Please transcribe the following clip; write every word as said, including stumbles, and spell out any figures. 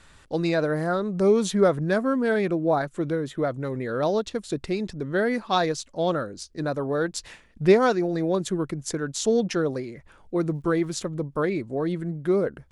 On the other hand, those who have never married a wife or those who have no near relatives attain to the very highest honors. In other words, they are the only ones who were considered soldierly, or the bravest of the brave, or even good.